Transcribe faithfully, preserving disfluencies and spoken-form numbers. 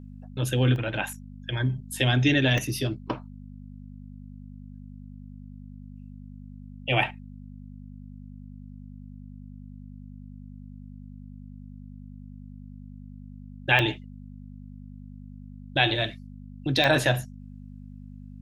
no se vuelve para atrás, se, man, se mantiene la decisión. Y bueno. Dale. Dale, dale. Muchas gracias.